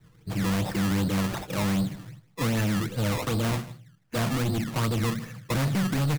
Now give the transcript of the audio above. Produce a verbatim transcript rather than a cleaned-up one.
you asking about, um, and uh, so that, that may be part of it. But I think the other